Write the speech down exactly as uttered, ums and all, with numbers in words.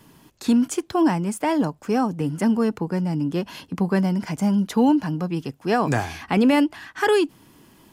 김치통 안에 쌀 넣고요. 냉장고에 보관하는 게 보관하는 가장 좋은 방법이겠고요. 네. 아니면 하루